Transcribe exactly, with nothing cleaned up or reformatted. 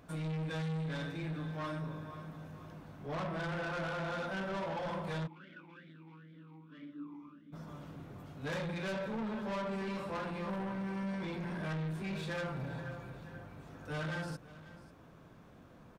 في ليلة القدر وما أدراك ليلة القدر خير من ألف شهر تنزل